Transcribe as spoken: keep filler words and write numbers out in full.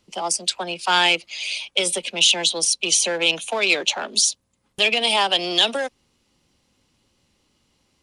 twenty twenty-five is the commissioners will be serving four-year terms. They're going to have a number of